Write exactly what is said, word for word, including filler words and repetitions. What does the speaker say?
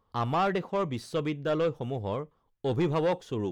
আমাৰ দেশৰ বিশ্ববিদ্যালয়সমূহৰ অভিভাৱক স্বৰূপ